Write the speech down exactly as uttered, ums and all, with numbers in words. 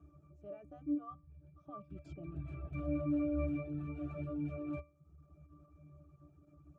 سرزمین را خواهید شنید.